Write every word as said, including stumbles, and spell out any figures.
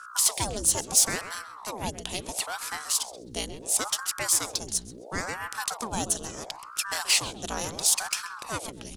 Skip inside the sign and read the paper through first, then sentence by sentence, while I repeated the words aloud to make sure that I understood him perfectly.